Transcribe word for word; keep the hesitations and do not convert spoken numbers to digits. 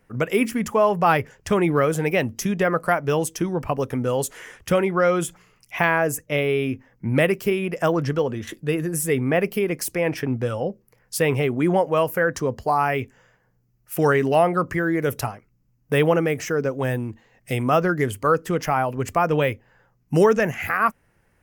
But H B twelve by Tony Rose, and again, two Democrat bills, two Republican bills. Tony Rose has a Medicaid eligibility. This is a Medicaid expansion bill saying, hey, we want welfare to apply for a longer period of time. They want to make sure that when a mother gives birth to a child, which, by the way, more than half